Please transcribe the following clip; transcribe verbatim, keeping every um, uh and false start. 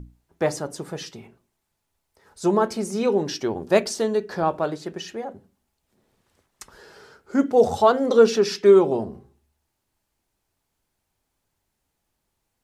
besser zu verstehen. Somatisierungsstörung, wechselnde körperliche Beschwerden. Hypochondrische Störung.